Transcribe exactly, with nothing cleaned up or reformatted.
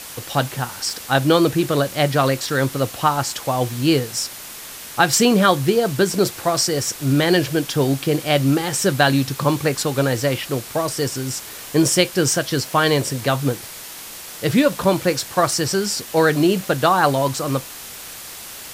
the podcast. I've known the people at Agile X R M for the past twelve years. I've seen how their business process management tool can add massive value to complex organizational processes in sectors such as finance and government. If you have complex processes or a need for dialogues on the